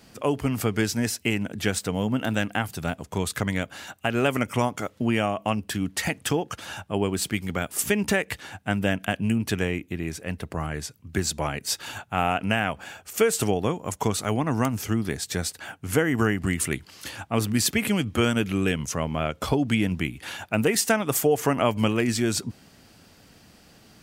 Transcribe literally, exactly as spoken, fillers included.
Open for business in just a moment. And then after that, of course, coming up at eleven o'clock, we are on to Tech Talk, uh, where we're speaking about fintech. And then at noon today, it is Enterprise BizBytes. Uh, now, first of all, though, of course, I want to run through this just very, very briefly. I was speaking with Bernard Lim from uh, Co B N B, and they stand at the forefront of Malaysia's